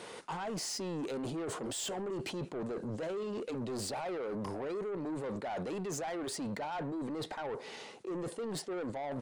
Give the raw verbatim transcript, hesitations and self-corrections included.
I see and hear from so many people that they desire a greater move of God. They desire to see God move in His power in the things they're involved